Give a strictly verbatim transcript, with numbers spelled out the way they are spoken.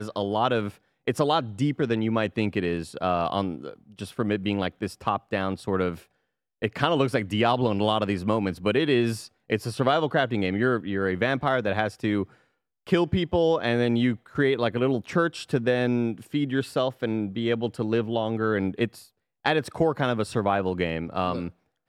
a lot of, it's a lot deeper than you might think it is, uh, on just from it being like this top-down sort of, it kind of looks like Diablo in a lot of these moments, but it is, it's a survival crafting game. You're, you're a vampire that has to kill people, and then you create like a little church to then feed yourself and be able to live longer, and it's, at its core, kind of a survival game. Um,